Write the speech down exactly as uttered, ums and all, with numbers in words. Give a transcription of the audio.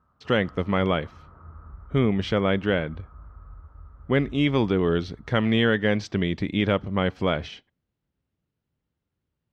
strength of my life. Whom shall I dread? When evildoers come near against me to eat up my flesh,